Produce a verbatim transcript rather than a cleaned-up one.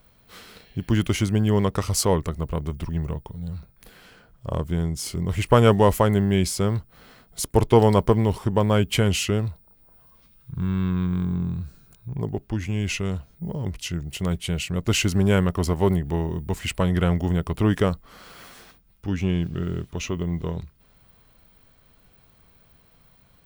I później to się zmieniło na Cajasol tak naprawdę w drugim roku, nie? A więc no, Hiszpania była fajnym miejscem. Sportowo na pewno chyba najcięższym. Mm, no bo późniejsze, no, czy, czy najcięższym. Ja też się zmieniałem jako zawodnik, bo, bo w Hiszpanii grałem głównie jako trójka. Później y, poszedłem do